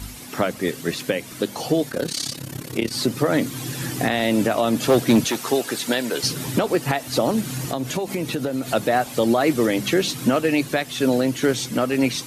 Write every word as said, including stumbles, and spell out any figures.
appropriate respect, the caucus is supreme. And I'm talking to caucus members, not with hats on. I'm talking to them about the Labor interest, not any factional interest, not any